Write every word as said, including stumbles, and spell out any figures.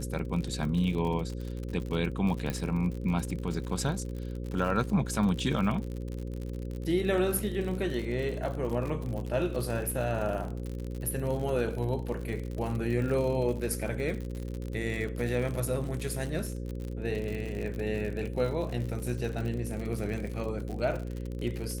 estar con tus amigos, de poder como que hacer más tipos de cosas, pues la verdad como que está muy chido, ¿no? Sí, la verdad es que yo nunca llegué a probarlo como tal, o sea, esta, este nuevo modo de juego, porque cuando yo lo descargué, eh, pues ya habían pasado muchos años de, de, del juego, entonces ya también mis amigos habían dejado de jugar, y pues